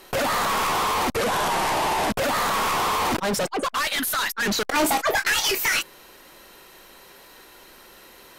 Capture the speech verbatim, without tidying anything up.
I'm sus. I am sus. I am sus. I am sus.